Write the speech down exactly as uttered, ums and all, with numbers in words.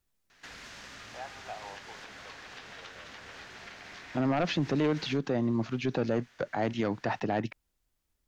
يعني لا، هو فوق جدا بالنسبه لي يعني. انا ما اعرفش انت ليه قلت جوتا، يعني المفروض جوتا لعيب عادي او تحت العادي.